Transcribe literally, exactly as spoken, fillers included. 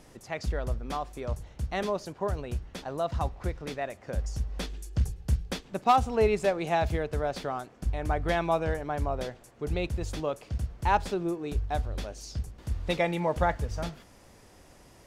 the texture, I love the mouthfeel, and most importantly, I love how quickly that it cooks. The pasta ladies that we have here at the restaurant, and my grandmother and my mother, would make this look absolutely effortless. Think I need more practice, huh?